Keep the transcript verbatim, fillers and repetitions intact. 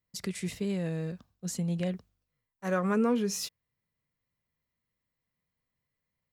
ce que tu fais euh, au Sénégal? Alors maintenant, je suis